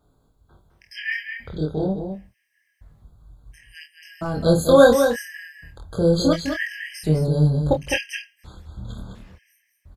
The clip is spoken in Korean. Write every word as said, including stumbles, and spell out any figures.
그리고 에스오에스 그 신을 수 있는 폭